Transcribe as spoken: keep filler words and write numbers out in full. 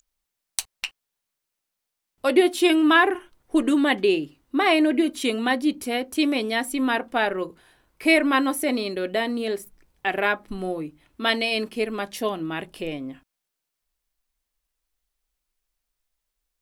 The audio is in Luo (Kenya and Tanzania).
Odiochieng' mar Huduma Day. Ma en odiochieng' ma ji te time nyasi mar paro ker manosenindo Daniel Arap Moi, mane en ker machon mar Kenya.